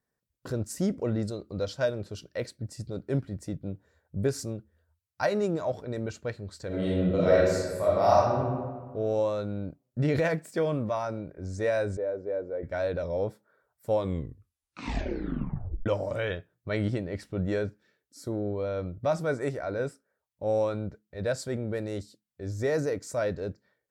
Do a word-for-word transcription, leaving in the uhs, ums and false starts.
Prinzip oder diese Unterscheidung zwischen expliziten und impliziten Wissen einigen auch in den Besprechungsterminen bereits verraten. Und die Reaktionen waren sehr, sehr, sehr, sehr geil darauf. Von LOL, mein Gehirn explodiert, zu ähm, was weiß ich alles. Und deswegen bin ich sehr, sehr excited